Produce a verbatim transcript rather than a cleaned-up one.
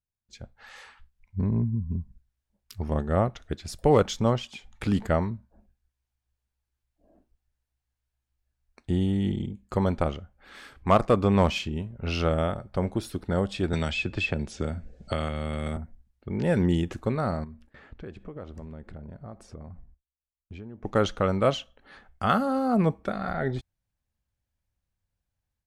Mhm. Uwaga, czekajcie, społeczność, klikam i komentarze. Marta donosi, że Tomku stuknęło ci jedenaście tysięcy. Eee, nie mi, tylko nam. Czekajcie, pokażę wam na ekranie. A co? Zieniu, pokażesz kalendarz? A, no tak.